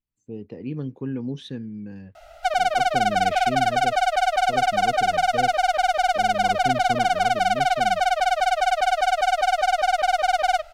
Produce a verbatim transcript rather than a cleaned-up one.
في تقريبًا كل موسم آآ أكتر من عشرين هدف، ثلاث مرات الهداف، آآ مرتين صانع ألعاب الموسم.